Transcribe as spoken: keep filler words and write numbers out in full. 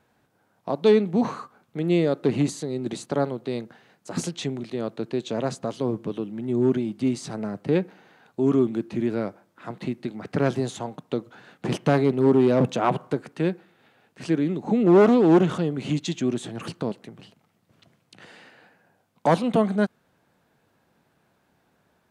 Одоо энэ бүх миний одоо хийсэн энэ ресторануудын засал чимгэлийн одоо тий араас залуу хувь бол миний өөрийн идей санаа тий өөрөө ингээд тэрийг хамт хийдэг, материалын сонгодог, пилтагийн өөрөө явж авдаг тий. Тэгэхээр энэ хүн өөрөө өөрийнхөө юм хийж иж өөрөө сонирхолтой болд юм бэл. Голон тонгнаас